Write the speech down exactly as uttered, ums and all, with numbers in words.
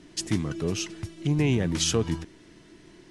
συστήματος είναι η ανισότητα.